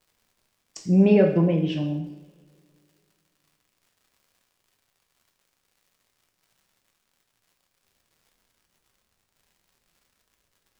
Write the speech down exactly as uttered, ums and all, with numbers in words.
Medo mesmo.